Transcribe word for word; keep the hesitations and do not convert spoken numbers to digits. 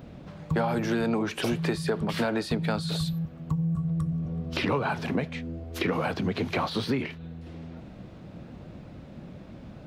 Yağ hücrelerine uyuşturucu testi yapmak neredeyse imkansız. Kilo verdirmek, kilo verdirmek imkansız değil.